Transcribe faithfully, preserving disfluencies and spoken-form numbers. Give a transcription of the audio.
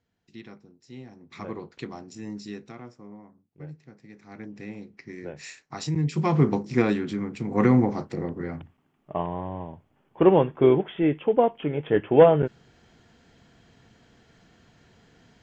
질이라든지 아니면 밥을 네. 어떻게 만지는지에 따라서 네. 퀄리티가 되게 다른데 그 네. 맛있는 초밥을 먹기가 요즘은 좀 어려운 것 같더라고요. 아, 그러면 그 혹시 초밥 중에 제일 좋아하는